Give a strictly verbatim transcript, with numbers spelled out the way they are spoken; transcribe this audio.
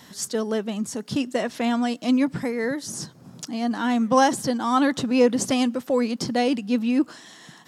still living. So keep that family in your prayers. And I am blessed and honored to be able to stand before you today to give you